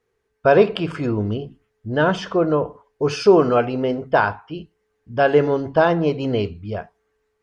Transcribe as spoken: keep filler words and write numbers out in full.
Parecchi fiumi nascono o sono alimentati dalle montagne di nebbia.